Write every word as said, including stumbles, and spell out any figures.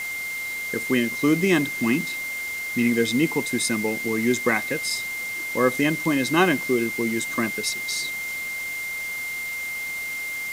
If we include the endpoint, meaning there's an equal to symbol, we'll use brackets, or if the endpoint is not included, we'll use parentheses.